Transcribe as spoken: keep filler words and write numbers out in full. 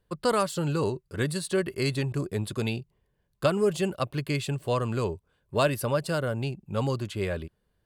కొత్త రాష్ట్రంలో రిజిస్టర్డ్ ఏజెంట్ను ఎంచుకుని, కన్వర్జన్ అప్లికేషన్ ఫారంలో వారి సమాచారాన్ని నమోదు చేయాలి.